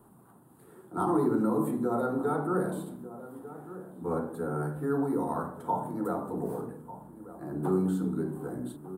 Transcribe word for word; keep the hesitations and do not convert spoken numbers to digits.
And I don't even know if you got up and got dressed. But uh, here we are talking about the Lord and doing some good things.